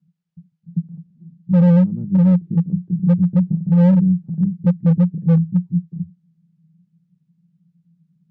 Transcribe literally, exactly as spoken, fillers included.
Der Name resultiert aus dem Interesse einiger Vereinsmitglieder für englischen Fußball.